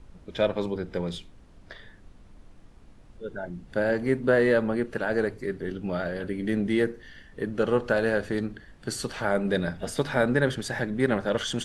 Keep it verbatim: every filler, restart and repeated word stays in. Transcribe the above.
كنتش عارف اظبط التوازن. يعني فجيت بقى ايه اما جبت العجله ك- الم- الرجلين ديت، اتدربت عليها فين؟ في السطح عندنا. فالسطح عندنا مش مساحه كبيره، ما تعرفش